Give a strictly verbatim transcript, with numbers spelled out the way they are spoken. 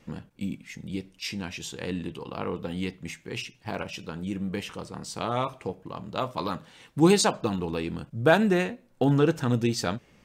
İyi, şimdi Çin aşısı elli dolar, oradan yetmiş beş, her aşıdan yirmi beş kazansak toplamda falan. Bu hesaptan dolayı mı? Ben de onları tanıdıysam,